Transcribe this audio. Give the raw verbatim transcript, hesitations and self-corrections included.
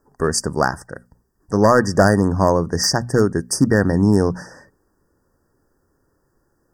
burst of laughter. The large dining hall of the Château de Thibermesnil